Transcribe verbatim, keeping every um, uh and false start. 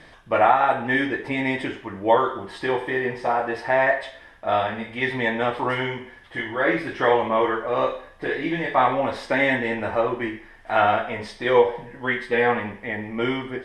but I knew that ten inches would work, would still fit inside this hatch, uh, and it gives me enough room to raise the trolling motor up to, even if I want to stand in the Hobie uh, and still reach down and, and move it